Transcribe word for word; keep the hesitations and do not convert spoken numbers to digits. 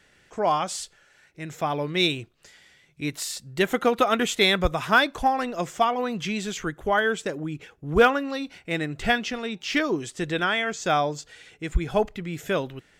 cross and follow me. It's difficult to understand, but the high calling of following Jesus requires that we willingly and intentionally choose to deny ourselves if we hope to be filled with